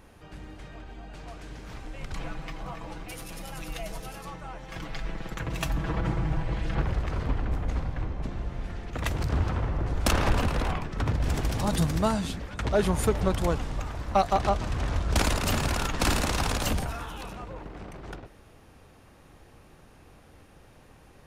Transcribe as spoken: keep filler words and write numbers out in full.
Ah dommage. Ah ils ont fuck ma tourelle. Ah ah ah.